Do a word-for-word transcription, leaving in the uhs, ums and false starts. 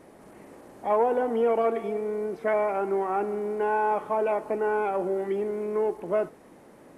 أولم ير الإنسان أنا خلقناه من نطفة